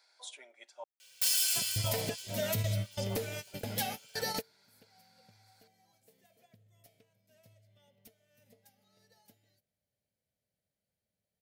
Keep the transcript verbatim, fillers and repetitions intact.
string guitar.